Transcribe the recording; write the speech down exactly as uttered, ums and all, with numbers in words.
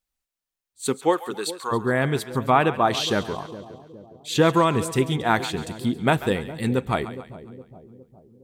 Support for this program is provided by Chevron. Chevron is taking action to keep methane in the pipe.